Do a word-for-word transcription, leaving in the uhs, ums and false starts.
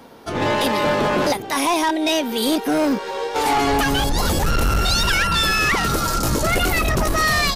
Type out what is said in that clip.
लगता है हमने वीर को